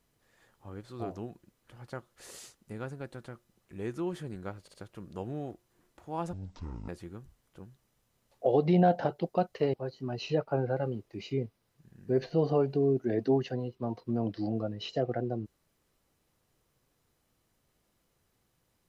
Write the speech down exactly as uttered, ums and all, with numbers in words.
아, 웹소설 어, 너무 살짝 내가 생각 살짝 레드오션인가 살짝 좀 너무 포화상야 지금 좀. 어디나 다 똑같아 하지만 시작하는 사람이 있듯이 웹소설도 레드오션이지만 분명 누군가는 시작을 한단 말이야.